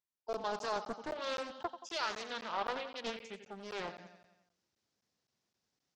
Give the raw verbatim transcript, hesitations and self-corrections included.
어, 맞아. 보통은 톡지 아니면 아랍에미레이트 동일해.